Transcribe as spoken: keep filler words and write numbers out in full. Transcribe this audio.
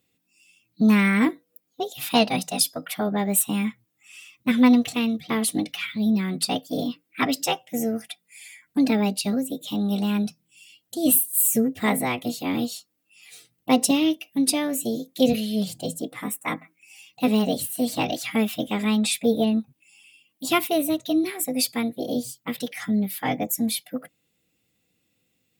Na, wie gefällt euch der Spucktober bisher? Nach meinem kleinen Plausch mit Carina und Jackie habe ich Jack besucht und dabei Josie kennengelernt. Die ist super, sag ich euch. Bei Jack und Josie geht richtig die Post ab. Da werde ich sicherlich häufiger reinspiegeln. Ich hoffe, ihr seid genauso gespannt wie ich auf die kommende Folge zum Spuk.